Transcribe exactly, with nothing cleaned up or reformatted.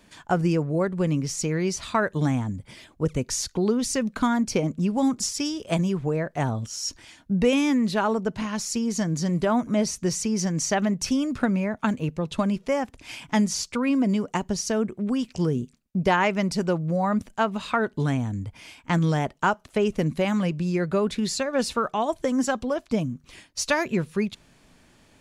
of the award-winning series Heartland, with exclusive content you won't see anywhere else. Binge all of the past seasons and don't miss the season seventeen premiere on April twenty-fifth and stream a new episode weekly. Dive into the warmth of Heartland and let Up Faith and Family be your go-to service for all things uplifting. Start your free